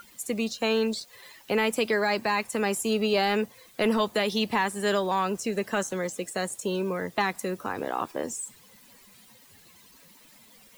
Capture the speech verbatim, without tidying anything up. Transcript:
to be changed, and I take it right back to my C B M and hope that he passes it along to the customer success team or back to the climate office.